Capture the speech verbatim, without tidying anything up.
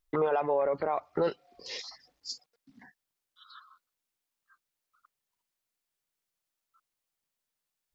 il mio lavoro, però non...